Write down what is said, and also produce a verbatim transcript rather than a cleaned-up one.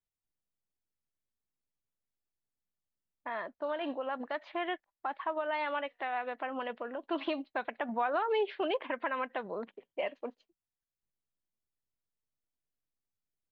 হ্যাঁ, তোমার এই গোলাপ গাছের কথা বলায় আমার একটা ব্যাপার মনে পড়লো। তুমি ব্যাপারটা বলো, আমি শুনি, তারপর আমারটা বলছি, শেয়ার করছি।